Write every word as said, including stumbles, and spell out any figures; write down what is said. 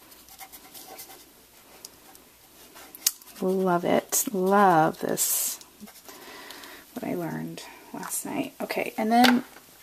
Love it. Love this, what I learned last night. Okay, and then